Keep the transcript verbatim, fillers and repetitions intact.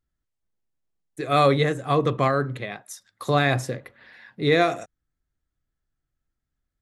Oh yes, oh the barn cats, classic. Yeah,